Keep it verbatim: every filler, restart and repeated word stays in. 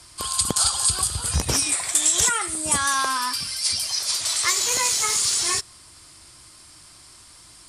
Bismillah ya. Arkadaşlar